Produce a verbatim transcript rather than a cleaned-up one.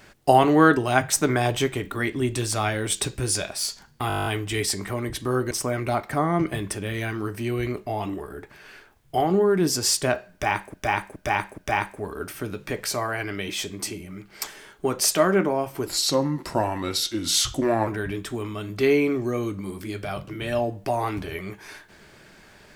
Onward lacks the magic it greatly desires to possess. I'm Jason Konigsberg at Slam dot com, and today I'm reviewing Onward. Onward is a step back, back, back, backward for the Pixar animation team. What started off with some promise is squandered into a mundane road movie about male bonding.